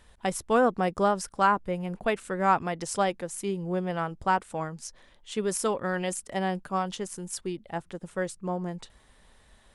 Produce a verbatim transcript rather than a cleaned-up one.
I spoiled my gloves clapping and quite forgot my dislike of seeing women on platforms. She was so earnest and unconscious and sweet after the first moment.